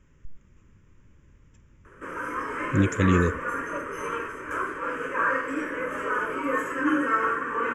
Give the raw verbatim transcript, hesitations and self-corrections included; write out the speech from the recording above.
николина